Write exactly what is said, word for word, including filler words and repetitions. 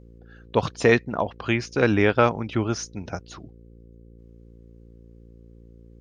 Doch zählten auch Priester, Lehrer und Juristen dazu.